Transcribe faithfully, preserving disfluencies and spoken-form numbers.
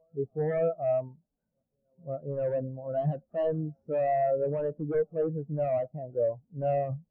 before. Um, well, you know, when when I had friends uh, that wanted to go places, no, I can't go. No,